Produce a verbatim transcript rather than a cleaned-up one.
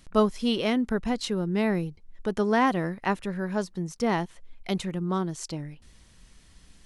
Both he and Perpetua married, but the latter, after her husband's death, entered a monastery.